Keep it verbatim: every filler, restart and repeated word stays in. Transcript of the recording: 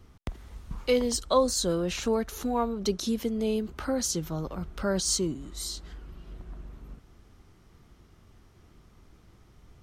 It is also a short form of the given name Percival or Perseus.